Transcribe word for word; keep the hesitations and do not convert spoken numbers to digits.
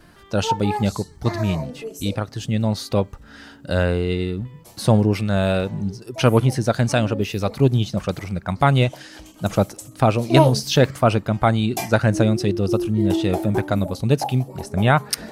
Teraz trzeba ich niejako podmienić i praktycznie non-stop yy, są różne, przewodnicy zachęcają, żeby się zatrudnić, na przykład różne kampanie, na przykład twarzą, jedną z trzech twarzy kampanii zachęcającej do zatrudnienia się w M P K Nowosądeckim, jestem ja,